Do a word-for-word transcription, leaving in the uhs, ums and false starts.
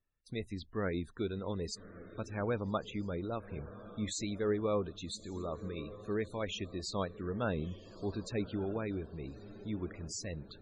Smith is brave, good and honest, but however much you may love him, you see very well that you still love me, for if I should decide to remain, or to take you away with me, you would consent.